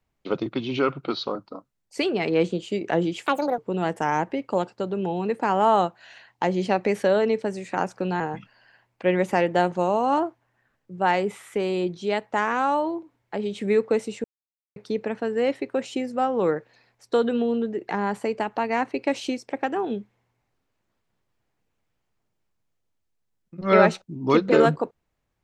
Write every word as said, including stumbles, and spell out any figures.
gente vai ter que pedir dinheiro pro pessoal, então. Sim, aí a gente, a gente faz um grupo no WhatsApp, coloca todo mundo e fala, ó, a gente tava pensando em fazer o churrasco na, pro aniversário da avó, vai ser dia tal, a gente viu com esse churrasco aqui pra fazer, ficou X valor. Se todo mundo aceitar pagar, fica X pra cada um. Eu É, acho que boa ideia. pela, co-